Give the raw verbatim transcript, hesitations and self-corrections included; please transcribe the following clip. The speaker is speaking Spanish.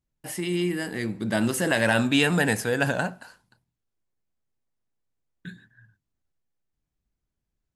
así, da- eh, dándose la gran vía en Venezuela. ¿Ah?